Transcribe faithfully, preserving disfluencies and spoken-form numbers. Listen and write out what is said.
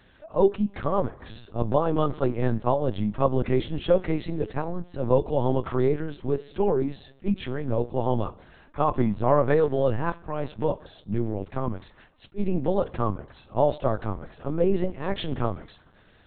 Okie Comics, a bi-monthly anthology publication showcasing the talents of Oklahoma creators with stories featuring Oklahoma. Copies are available at Half Price Books, New World Comics, Speeding Bullet Comics, All-Star Comics, Amazing Action Comics,